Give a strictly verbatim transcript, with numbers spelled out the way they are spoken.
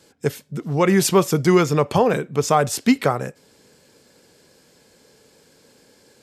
If what are you supposed to do as an opponent besides speak on it?